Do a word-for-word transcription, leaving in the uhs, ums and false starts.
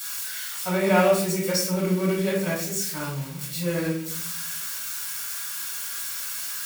A vyhrála fyzika z toho důvodu, že je praktická, že